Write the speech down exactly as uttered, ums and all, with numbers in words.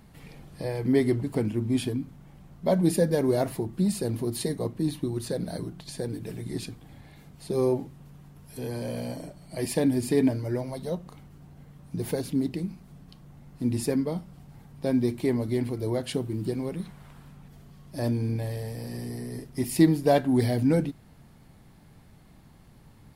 uh, make a big contribution. But we said that we are for peace, and for the sake of peace, we would send. I would send a delegation. So uh, I sent Hussein and Malong Majok in the first meeting in December. Then they came again for the workshop in January, and uh, it seems that we have not